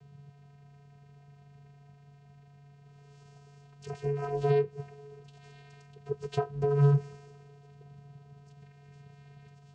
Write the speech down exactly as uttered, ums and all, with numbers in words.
Okay, that'll do. Put the top down.